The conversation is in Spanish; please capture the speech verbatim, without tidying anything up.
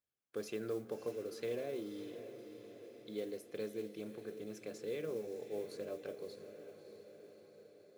pues siendo un poco grosera y, y el estrés del tiempo que tienes que hacer o, o será otra cosa?